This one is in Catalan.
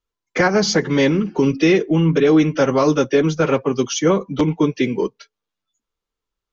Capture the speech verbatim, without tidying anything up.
Cada segment conté un breu interval de temps de reproducció d'un contingut.